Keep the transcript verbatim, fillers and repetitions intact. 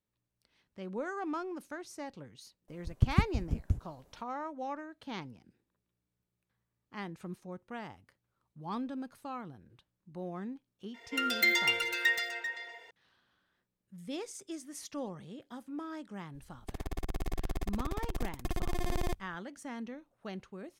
They were among the first settlers. There's a canyon there called Tarwater Canyon. And from Fort Bragg, Wanda McFarland, born eighteen eighty-five. This is the story of my grandfather. My grandfather, Alexander Wentworth